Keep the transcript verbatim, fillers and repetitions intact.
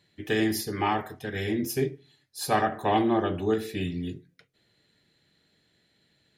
Statunitense Mark Terenzi, Sarah Connor ha due figli.